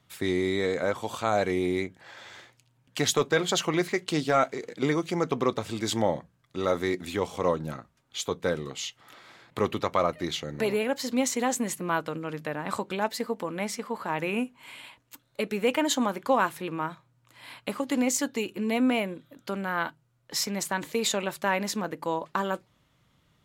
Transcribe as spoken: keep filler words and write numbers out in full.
έχω χάρη. Και στο τέλος ασχολήθηκα και για, λίγο και με τον πρωταθλητισμό. Δηλαδή δύο χρόνια στο τέλος. Προτού τα παρατήσω. Εννοώ. Περιέγραψες μια σειρά συναισθημάτων νωρίτερα. Έχω κλάψει, έχω πονέσει, έχω χαρεί. Επειδή έκανες ομαδικό άθλημα, έχω την αίσθηση ότι ναι μεν το να συναισθανθείς όλα αυτά είναι σημαντικό, αλλά